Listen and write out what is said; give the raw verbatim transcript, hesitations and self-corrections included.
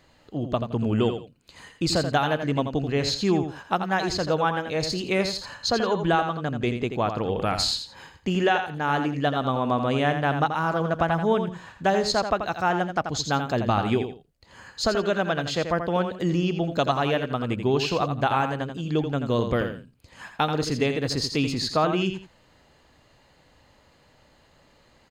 upang tumulong. Isandaan at limampung rescue ang naisagawa ng S E S sa loob lamang ng twenty-four oras. Tila nalinlang ang mga mamamayan na maaraw na panahon dahil sa pag-akalang tapos ng kalbaryo. Sa lugar naman ng Shepparton, libong kabahayan at mga negosyo ang daanan ng ilog ng Goulburn. Ang residente na si Stacy Scully